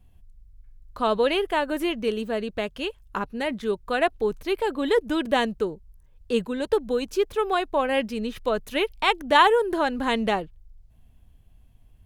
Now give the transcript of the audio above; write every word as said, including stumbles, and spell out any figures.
খবরের কাগজের ডেলিভারি প্যাকে আপনার যোগ করা পত্রিকাগুলো দুর্দান্ত! এগুলো তো বৈচিত্র্যময় পড়ার জিনিসপত্রের এক দারুণ ধনভাণ্ডার।